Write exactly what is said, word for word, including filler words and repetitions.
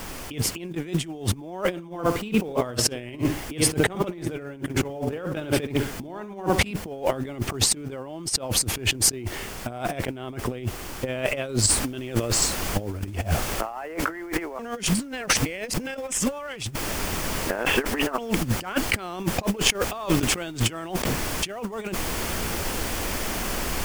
It's individuals. More and more people are saying it's the companies that are in control. They're benefiting. More and more people are going to pursue their own self-sufficiency uh, economically, uh, as many of us already have. I agree with you. Dot com, publisher of the Trends Journal. Gerald, we're going to...